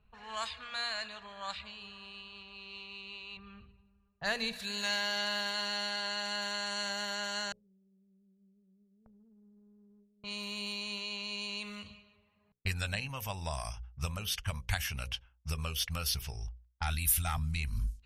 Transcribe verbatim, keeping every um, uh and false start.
الرحمن الرحيم ألف لام In the name of Allah, the most compassionate, the most merciful. Alif Lam Mim.